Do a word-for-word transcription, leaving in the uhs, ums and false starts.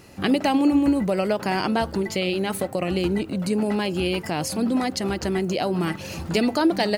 An bɛ taa munumunu bɔlɔlɔ kan an b'a kuncɛ i n'a fɔ kɔrɔlen ni dimo ma ye ka son duman caman caman di aw ma. Jɛmukan bɛ ka